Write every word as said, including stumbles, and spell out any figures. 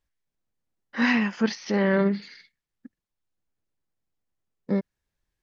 Eh, forse... mm,